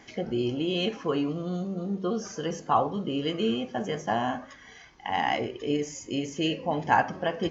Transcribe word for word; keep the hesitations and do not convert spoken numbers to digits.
dele foi um dos respaldos dele de fazer essa, uh, esse, esse contato para ter